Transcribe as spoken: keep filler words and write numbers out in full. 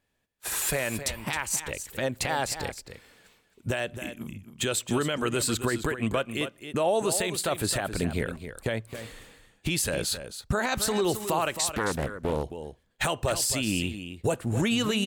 fantastic, fantastic. fantastic. That, that just, just remember, remember this is Great Britain, Britain, but, it, but it, all the all same the stuff, same is, stuff happening is happening here. Okay? okay. He says, he says perhaps, perhaps a little thought experiment will help us see what really